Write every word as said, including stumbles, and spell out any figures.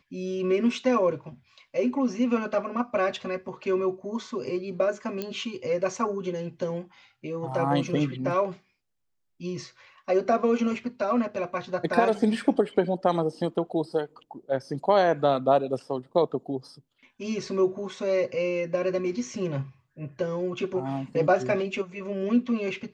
e menos teórico. É, inclusive, eu já estava numa prática, né? Porque o meu curso, ele basicamente é da saúde, né? Então, eu estava ah, hoje entendi. no hospital. Isso. Aí eu estava hoje no hospital, né? Pela parte da tarde. Cara, assim, desculpa te perguntar, mas assim, o teu curso é, assim, qual é da, da área da saúde? Qual é o teu curso? Isso, o meu curso é, é da área da medicina. Então, tipo, ah, é, basicamente eu vivo muito em hospital.